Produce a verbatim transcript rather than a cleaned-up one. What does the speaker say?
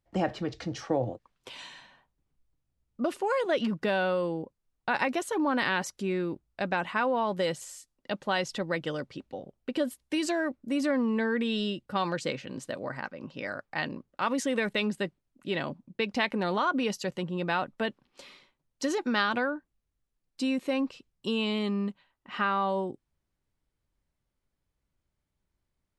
they have too much control. Before I let you go, I guess I want to ask you about how all this applies to regular people, because these are these are nerdy conversations that we're having here. And obviously there are things that, you know, big tech and their lobbyists are thinking about. But does it matter, do you think, in how